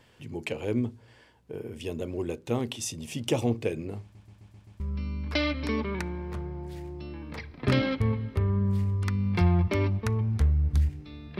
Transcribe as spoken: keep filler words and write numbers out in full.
du mot carême euh, vient d'un mot latin qui signifie quarantaine.